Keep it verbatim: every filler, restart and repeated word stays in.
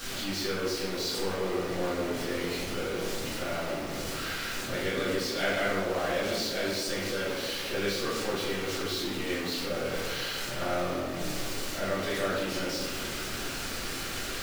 U C L A is going to score a little bit more than we think, but um, like, it, like it's, I, I don't know why. I just I just think that yeah, they scored fourteen in the first two games, but um, I don't think our defense